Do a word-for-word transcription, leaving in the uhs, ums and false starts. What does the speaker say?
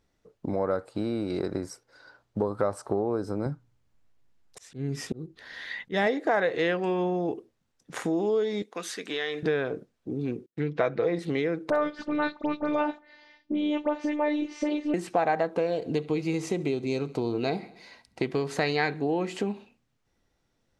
moram aqui, eles bancam as coisas, né? Sim, sim. E aí, cara, eu fui conseguir ainda hum, juntar dois mil e tal, isso na conta lá. E eu passei mais seis meses parado até depois de receber o dinheiro todo, né? Tipo, eu saí em agosto.